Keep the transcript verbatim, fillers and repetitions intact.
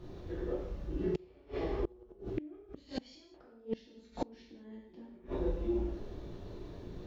Ну, совсем, конечно, скучно это.